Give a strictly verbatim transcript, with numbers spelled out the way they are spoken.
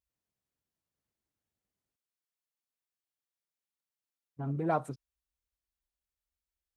كان بيلعب في